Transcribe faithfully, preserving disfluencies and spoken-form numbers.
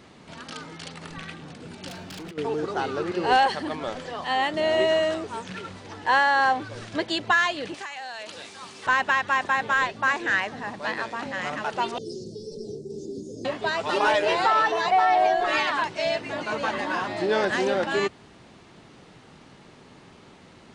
มือสั่นแล้วพี่ดูทำกันเหรออ่าหนึ่งเอ่อเมื่อกี้ป้ายอยู่ที่ใครเอ่ยป้ายป้ายป้ายป้ายป้ายป้ายหายค่ะป้ายเอาป้ายหายเอาต้องป้ายป้ายป้ายป้ายป้ายป้ายเอฟจริงเหรอจริงเหรอ